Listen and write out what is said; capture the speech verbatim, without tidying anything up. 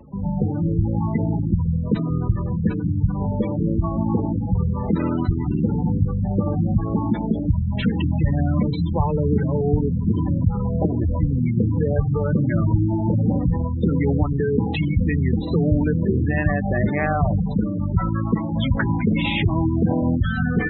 Drink it down, swallow it whole. Only thing you ever know. So you wonder deep in your soul if there's anything else you could be shown.